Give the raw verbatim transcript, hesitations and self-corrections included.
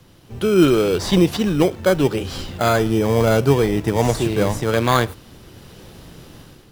Deux euh, cinéphiles l'ont adoré. Ah, il est, on l'a adoré, il était vraiment super. C'est vraiment...